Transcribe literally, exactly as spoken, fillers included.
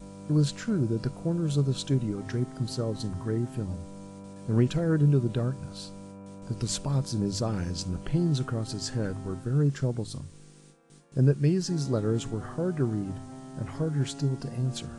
It was true that the corners of the studio draped themselves in gray film and retired into the darkness, that the spots in his eyes and the pains across his head were very troublesome, and that Maisie's letters were hard to read and harder still to answer.